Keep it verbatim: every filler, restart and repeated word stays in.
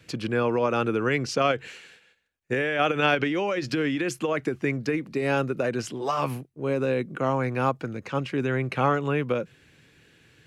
to Janelle right under the ring. So, yeah, I don't know, but you always do. You just like to think deep down that they just love where they're growing up and the country they're in currently, but